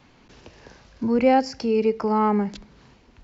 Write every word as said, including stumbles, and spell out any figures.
бурятские рекламы